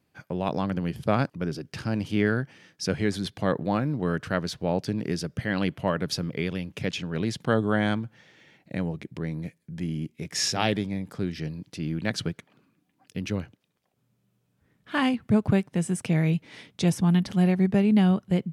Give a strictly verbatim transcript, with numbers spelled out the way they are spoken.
a lot longer than we thought, but there's a ton here. So here's this part one, where Travis Walton is apparently part of some alien catch and release program, and we'll bring the exciting inclusion to you next week. Enjoy. Hi, real quick, this is Carrie. Just wanted to let everybody know that